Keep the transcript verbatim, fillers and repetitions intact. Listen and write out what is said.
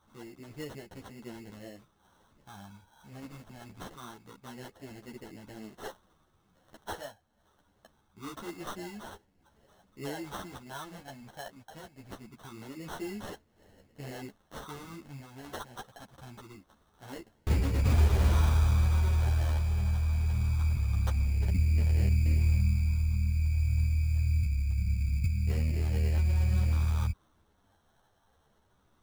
the, the associate system doing the um, maybe going to hard, but by that time I did get my balance. You take your shoes, you let your shoes longer than you thought you could because they become mini shoes, then palm and the ring press a couple times a week, alright?